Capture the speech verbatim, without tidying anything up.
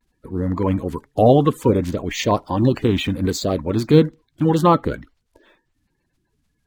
where I'm going over all the footage that was shot on location and decide what is good and what is not good.